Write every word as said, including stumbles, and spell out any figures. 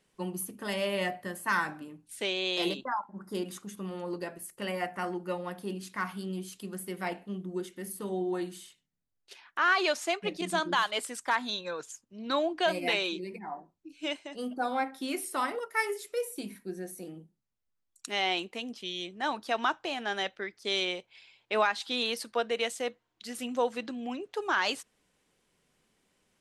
com bicicleta, sabe? É Sei. legal, porque eles costumam alugar bicicleta, alugam aqueles carrinhos que você vai com duas pessoas. Ai, eu sempre quis andar nesses carrinhos. Nunca É, aqui andei. legal. Então, aqui só em locais específicos, assim. É, entendi. Não, o que é uma pena, né? Porque eu acho que isso poderia ser desenvolvido muito mais